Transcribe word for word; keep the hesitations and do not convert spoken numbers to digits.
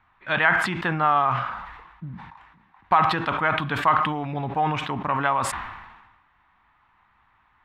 реакциите на партията, която де-факто монополно ще управлява